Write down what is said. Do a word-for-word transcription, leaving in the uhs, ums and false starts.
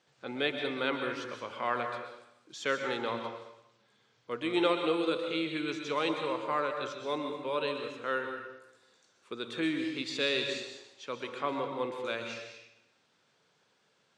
and make them members of a harlot? Certainly not. Or do you not know that he who is joined to a harlot is one body with her? For the two, he says, shall become one flesh.